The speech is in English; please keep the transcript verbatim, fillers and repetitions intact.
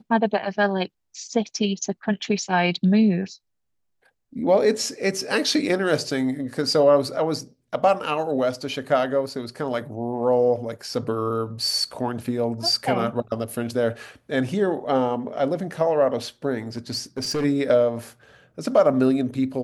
had a bit of a like city to countryside move. Well, it's it's actually interesting because so I was I was about an hour west of Chicago, so it was kind of like rural, like suburbs, cornfields, kind of Okay. right on the fringe there. And here, um, I live in Colorado Springs. It's just a city of it's about a million people